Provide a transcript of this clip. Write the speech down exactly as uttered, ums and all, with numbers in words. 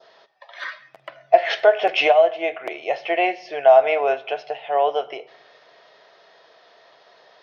Experts of geology agree. Yesterday's tsunami was just a herald of the